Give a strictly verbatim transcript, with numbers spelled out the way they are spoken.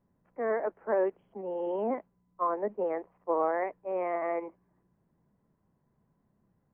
approached me on the dance floor, and